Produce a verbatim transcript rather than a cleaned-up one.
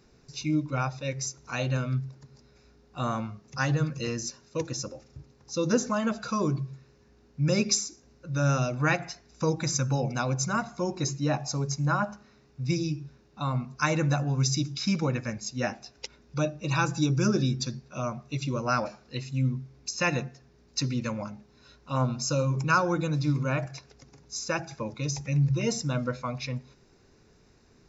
Q graphics item um, item is focusable. So this line of code makes the rect focusable. Now it's not focused yet, so it's not the um, item that will receive keyboard events yet, but it has the ability to, um, if you allow it, if you set it to be the one. Um, so now we're going to do rect set focus, and this member function